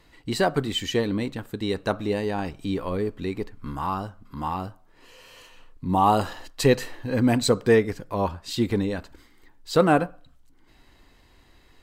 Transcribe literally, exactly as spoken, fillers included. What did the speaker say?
Især på de sociale medier, fordi at der bliver jeg i øjeblikket meget, meget, meget tæt mandsopdækket og chikaneret. Sådan er det.